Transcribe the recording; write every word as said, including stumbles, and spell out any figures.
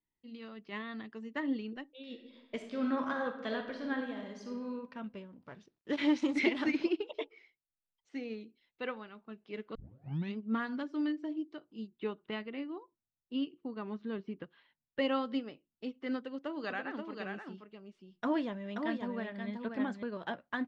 Emilio, Yana, cositas lindas. Sí, es que uno adopta la personalidad de su campeón, parce. Sinceramente. Sí, sí, pero bueno, cualquier cosa, me mandas un mensajito y yo te agrego y jugamos LOLcito. Pero dime, este, ¿no te gusta ¿No jugar te gusta Aram? Porque jugar a mí Aram? sí. Porque a mí sí. Uy, a mí me Uy, encanta a mí me jugar Aram, es encanta lo que jugar más Aram. juego. A-